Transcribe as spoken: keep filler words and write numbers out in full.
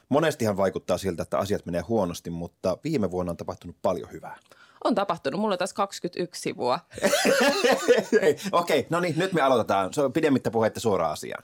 Monestihan vaikuttaa siltä, että asiat menee huonosti, mutta viime vuonna on tapahtunut paljon hyvää. On tapahtunut. Mulla on tässä kaksikymmentäyksi sivua. Okei, okay, no niin, nyt me aloitetaan. Se on pidemmittä puheitta suoraan asiaan.